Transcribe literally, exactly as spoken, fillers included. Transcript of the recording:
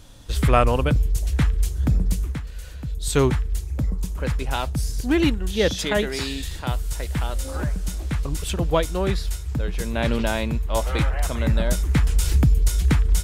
just flat on a bit. So crispy hats. Really, yeah, shakery hat, tight hats. And sort of white noise. There's your nine oh nine offbeat coming in there.